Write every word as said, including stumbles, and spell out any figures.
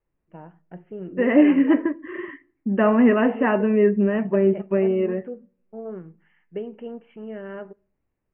tá? Assim, É. Dá uma relaxada mesmo, né? Banho de é, é banheira. muito bom. Bem quentinha a água.